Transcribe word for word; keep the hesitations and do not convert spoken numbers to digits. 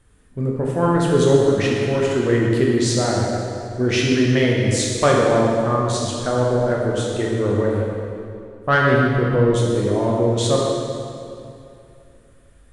When the performance was over, she forced her way to Kitty's side, where she remained in spite of all the promises' palatable efforts to get her away. Finally, he proposed that they all go to supper.